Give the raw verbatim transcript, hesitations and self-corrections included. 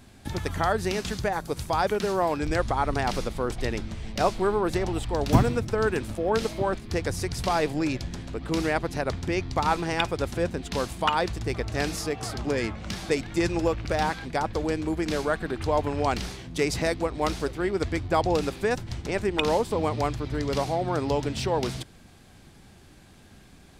But the Cards answered back with five of their own in their bottom half of the first inning. Elk River was able to score one in the third and four in the fourth to take a six five lead. But Coon Rapids had a big bottom half of the fifth and scored five to take a ten six lead. They didn't look back and got the win, moving their record to twelve and one. Jace Hegg went one for three with a big double in the fifth. Anthony Moroso went one for three with a homer, and Logan Shore was